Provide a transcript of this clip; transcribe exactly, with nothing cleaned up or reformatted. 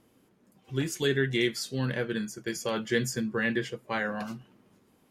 Police later gave sworn evidence that they saw Jensen brandish a firearm.